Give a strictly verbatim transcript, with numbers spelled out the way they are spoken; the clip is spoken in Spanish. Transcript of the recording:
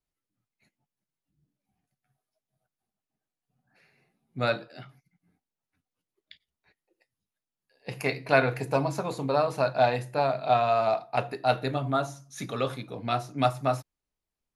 Vale. Es que, claro, es que estamos acostumbrados a, a esta, a, a te- a temas más psicológicos, más, más, más